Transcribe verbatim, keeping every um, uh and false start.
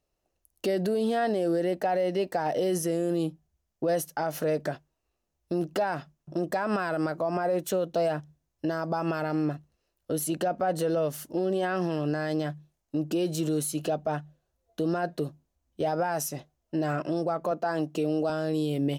Kedu ihe a na-ewerekarị dịka eze nri West Africa, nke a nke a maara maka ọmarịcha ụtọ ya na agba mara mma - osikapa jọlọf, nri a hụrụ n'anya nke e jiri osikapa, tomato, yabasị na ngwakọta nke ngwa nri eme?